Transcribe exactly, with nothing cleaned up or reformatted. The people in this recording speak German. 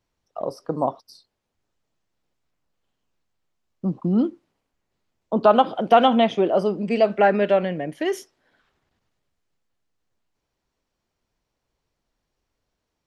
ausgemacht. Mhm. Und dann noch, dann noch Nashville. Also wie lange bleiben wir dann in Memphis?